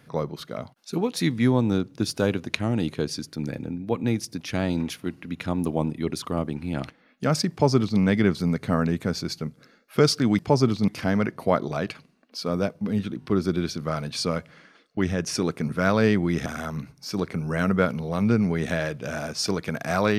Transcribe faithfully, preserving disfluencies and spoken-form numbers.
global scale. So what's your view on the, the state of the current ecosystem then, and what needs to change for it to become the one that you're describing here? Yeah, I see positives and negatives in the current ecosystem. Firstly, we positives came at it quite late, so that immediately put us at a disadvantage. So we had Silicon Valley, we had um, Silicon Roundabout in London, we had uh, Silicon Alley